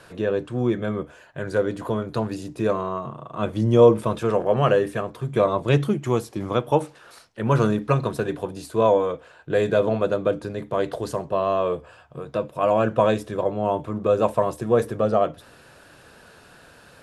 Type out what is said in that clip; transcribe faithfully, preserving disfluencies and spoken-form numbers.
guerre et tout, et même elle nous avait dû quand même temps visiter un, un vignoble, enfin tu vois, genre vraiment elle avait fait un truc, un vrai truc, tu vois, c'était une vraie prof. Et moi j'en ai plein comme ça des profs d'histoire. euh, L'année d'avant, Madame Baltenec, pareil, trop sympa. euh, euh, t'as- Alors elle, pareil, c'était vraiment un peu le bazar, enfin c'était ouais, c'était bazar. Elle.